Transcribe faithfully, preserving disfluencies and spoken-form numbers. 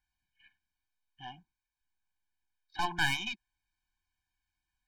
Đấy. Sau này